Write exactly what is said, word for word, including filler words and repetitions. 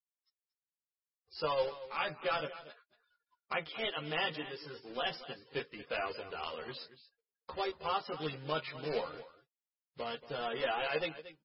So I've got to, I can't imagine this is less than fifty thousand dollars, quite possibly much more. But, uh, yeah, I, I think